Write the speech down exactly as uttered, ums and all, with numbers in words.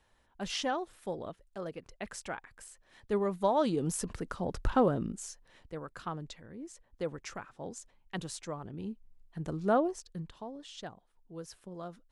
a shelf full of elegant extracts. There were volumes simply called poems. There were commentaries, there were travels, and astronomy, and the lowest and tallest shelf was full of